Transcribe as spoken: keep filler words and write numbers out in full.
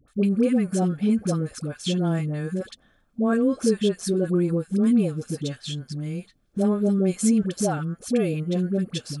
In giving some hints on this question, I know that, while all Soviets will agree with many of the suggestions made, some of them may seem to some strange and venturesome.